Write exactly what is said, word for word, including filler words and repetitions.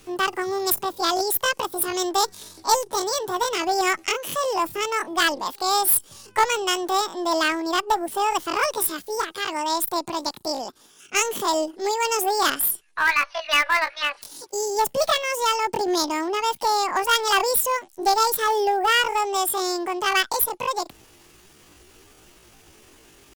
contar con un especialista, precisamente el teniente de navío Ángel Lozano Gálvez, que es comandante de la unidad de buceo de Ferrol que se hacía cargo de este proyectil. Ángel, muy buenos días. Hola Silvia, buenos días. Y explícanos ya lo primero, una vez que os dan el aviso, llegáis al lugar donde se encontraba ese proyectil.